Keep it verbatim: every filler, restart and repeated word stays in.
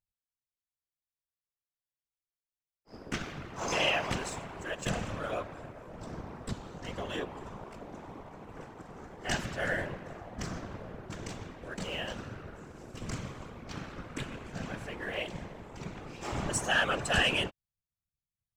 Yeah, we'll just stretch out the rub. Make a loop. Half turn. Work in. Try my figure eight. This time I'm tying it